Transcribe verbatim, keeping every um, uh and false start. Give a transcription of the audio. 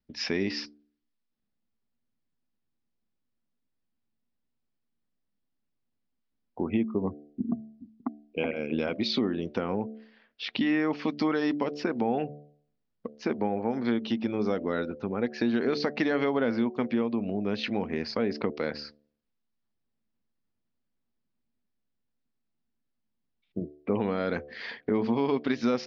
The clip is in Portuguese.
vinte e seis, currículo. É, ele é absurdo. Então, acho que o futuro aí pode ser bom. Pode ser bom. Vamos ver o que que nos aguarda. Tomara que seja. Eu só queria ver o Brasil campeão do mundo antes de morrer. Só isso que eu peço. Tomara. Eu vou precisar